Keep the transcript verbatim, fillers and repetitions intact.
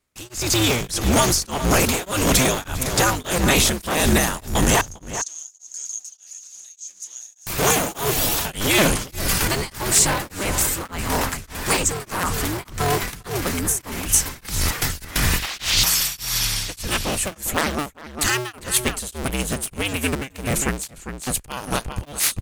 Easy to use, one-stop radio and audio app. Download Nation Player now on the app. Where are you? The Netball Show with Flyhawk. Raising the bar for netball and women's sports. It's the Netball Show with Flyhawk. Time out to speak to somebody that's really going to make a difference as part of that pulse.